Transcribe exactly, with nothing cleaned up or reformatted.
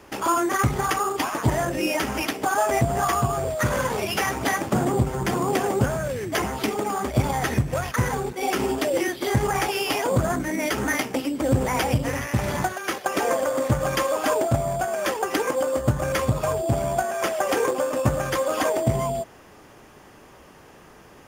All night long, hurry up before it's gone. I got that boom, boom, that you want it. I think you should wait, woman, it might be too late.